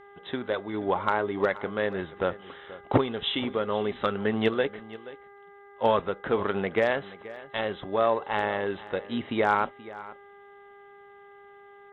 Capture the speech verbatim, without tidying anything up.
two that we will highly recommend is the Queen of Sheba and Only Son Menelik, or the Kivr Neges, as well as the Ethiop